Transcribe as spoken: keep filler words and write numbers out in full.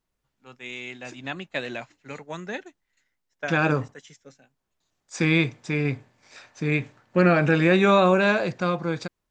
lo de la dinámica de la Flor Wonder está, Claro, está chistosa. sí, sí, sí. Bueno, en realidad yo ahora estaba aprovechando